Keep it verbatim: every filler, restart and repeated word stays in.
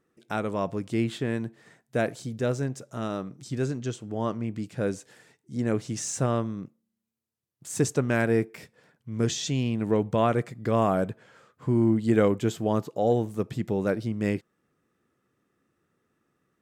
out of obligation, that he doesn't um, he doesn't just want me because, you know, he's some systematic machine, robotic God who, you know, just wants all of the people that he makes.